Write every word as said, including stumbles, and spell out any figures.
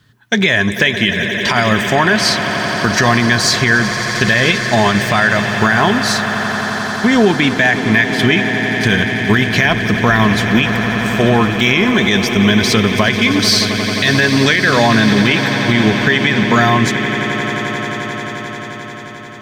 Again, thank you to Tyler Forness for joining us here today on Fired Up Browns. We will be back next week to recap the Browns' Week four game against the Minnesota Vikings. And then later on in the week, we will preview the Browns'